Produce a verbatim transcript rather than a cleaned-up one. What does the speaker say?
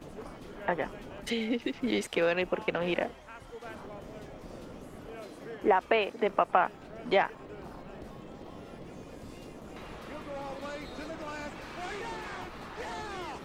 Allá. Y es que bueno, ¿y por qué no gira? La P de papá, ya.